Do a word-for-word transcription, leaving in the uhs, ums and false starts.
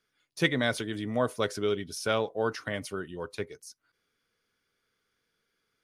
Ticketmaster gives you more flexibility to sell or transfer your tickets.